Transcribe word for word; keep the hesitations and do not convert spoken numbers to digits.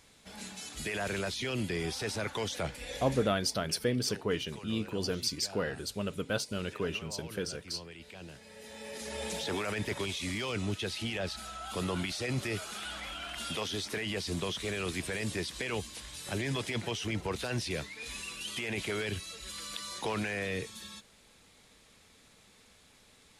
De la relación de César Costa. Albert Einstein's famous equation E equals mc squared is one of the best known equations in physics. Seguramente coincidió en muchas giras con Don Vicente, dos estrellas en dos géneros diferentes, pero al mismo tiempo su importancia tiene que ver con eh,